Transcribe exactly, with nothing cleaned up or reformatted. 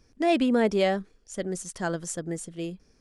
"Maybe, my dear," said Missus Tulliver submissively.